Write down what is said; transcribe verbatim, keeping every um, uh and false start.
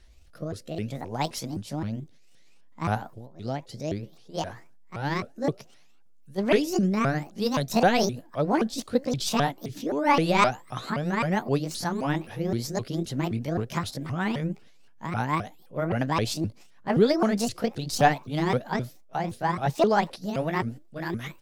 of course, getting to the lakes and enjoying uh, what we like to do here. Uh, look, the reason that, you know, today I want to just quickly chat, if you're a, uh, a homeowner or you're someone who is looking to maybe build a custom home uh, or a renovation, I really want to just quickly chat, you know, I've, I've, uh, I feel like, you know, when I'm, when I'm